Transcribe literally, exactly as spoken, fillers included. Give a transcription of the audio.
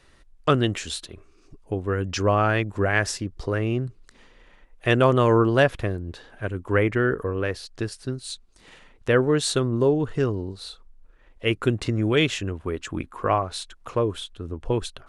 uninteresting, over a dry, grassy plain, and on our left hand, at a greater or less distance, there were some low hills, a continuation of which we crossed close to the posta.